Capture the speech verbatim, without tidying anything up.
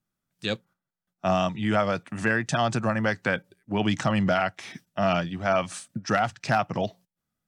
Yep. Um, you have a very talented running back that will be coming back. Uh, you have draft capital